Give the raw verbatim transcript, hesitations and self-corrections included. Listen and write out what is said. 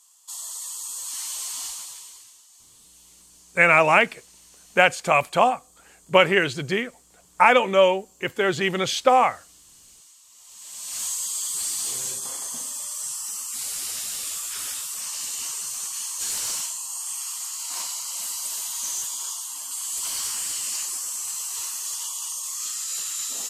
And I like it. That's tough talk. But here's the deal. I don't know if there's even a star.